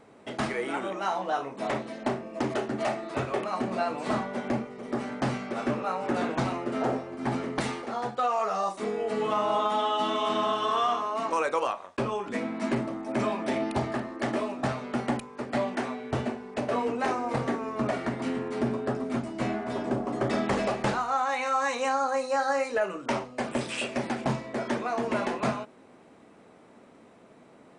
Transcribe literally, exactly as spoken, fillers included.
Increíble. Toma, toma.